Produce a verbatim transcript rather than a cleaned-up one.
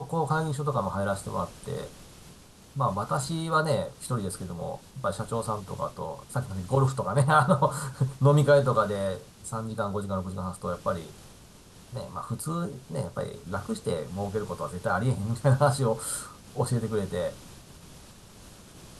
この会議所とかも入らせてもらって、まあ私はね、一人ですけども、やっぱり社長さんとかと、さっきのゴルフとかね、あの、飲み会とかでさんじかん、ごじかん、ろくじかん話すと、やっぱり、ね、まあ普通ね、やっぱり楽して儲けることは絶対ありえへんみたいな話を教えてくれて、